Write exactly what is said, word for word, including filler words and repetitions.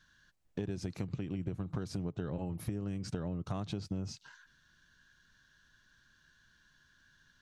it is a completely different person with their own feelings, their own consciousness.